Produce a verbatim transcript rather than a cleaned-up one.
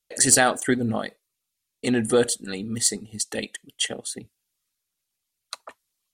Alex is out through the night, inadvertently missing his date with Chelsea.